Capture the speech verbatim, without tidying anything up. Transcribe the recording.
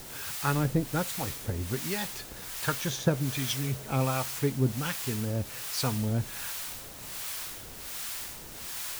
And I think that's my favourite yet. Touch of seventies a la Fleetwood Mac in there somewhere.